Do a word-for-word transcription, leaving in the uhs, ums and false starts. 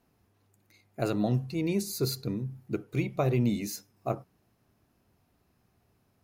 As a mountainous system, the Pre-Pyrenees are